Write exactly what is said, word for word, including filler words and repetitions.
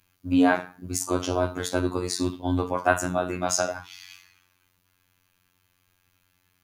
Bihar bizkotxo bat prestatuko dizut ondo portatzen baldin bazara.